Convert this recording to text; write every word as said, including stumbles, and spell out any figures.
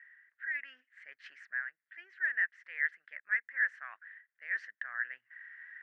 "Prudy," said she, smiling, "please run upstairs and get my parasol. There's a darling."